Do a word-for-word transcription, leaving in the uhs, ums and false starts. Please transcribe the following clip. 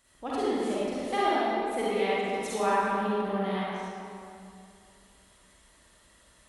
"What did it say to the fellow?" said the ant to its wife when he had gone out.